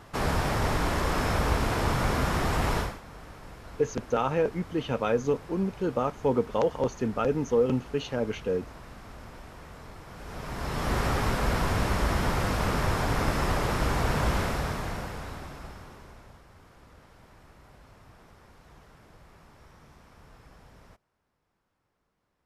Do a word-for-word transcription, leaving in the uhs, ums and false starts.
Es wird daher üblicherweise unmittelbar vor Gebrauch aus den beiden Säuren frisch hergestellt.